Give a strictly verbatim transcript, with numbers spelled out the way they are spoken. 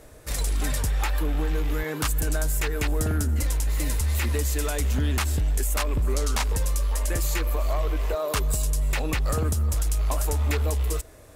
I could win a gram and still not say a word. See that shit like Drizz, it's all a blur. That shit for all the dogs on the earth. I fuck with no pussy.